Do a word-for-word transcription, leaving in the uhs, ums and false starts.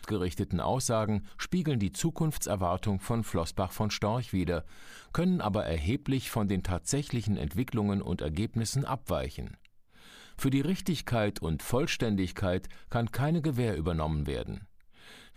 gerichteten Aussagen spiegeln die Zukunftserwartung von Floßbach von Storch wider, können aber erheblich von den tatsächlichen Entwicklungen und Ergebnissen abweichen. Für die Richtigkeit und Vollständigkeit kann keine Gewähr übernommen werden.